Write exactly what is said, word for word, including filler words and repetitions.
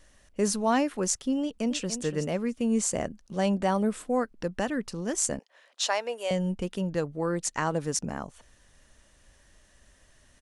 His wife was keenly interested in everything he said, laying down her fork the better to listen, chiming in, taking the words out of his mouth.